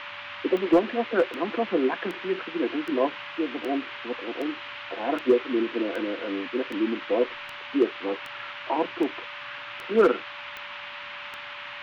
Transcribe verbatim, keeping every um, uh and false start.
Dit is lang was 'n lang was 'n lekker fees gewees. Ek dink die laaste keer wat ons wat ons regtig deelgeneem het in 'n in 'n in 'n genoemde fees was aardklop voor